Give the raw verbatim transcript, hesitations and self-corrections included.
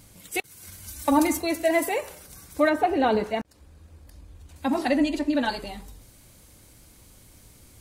अब हम इसको इस तरह से थोड़ा सा हिला लेते हैं। अब हम हरे धनिया की चटनी बना लेते हैं।